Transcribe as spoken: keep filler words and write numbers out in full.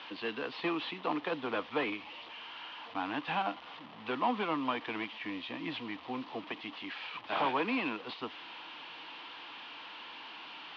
C'est aussi dans le cadre de la veille. De l'environnement économique tunisien, il est compétitif.